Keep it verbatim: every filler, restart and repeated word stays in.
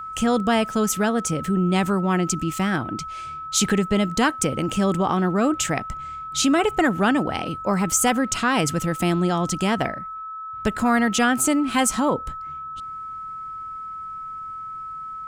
killed by a close relative who never wanted to be found. She could have been abducted and killed while on a road trip. She might have been a runaway or have severed ties with her family altogether. But Coroner Johnson has hope.